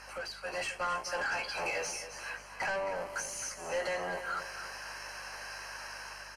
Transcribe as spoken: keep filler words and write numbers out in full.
For Swedish mountain hiking is Kungsvidden.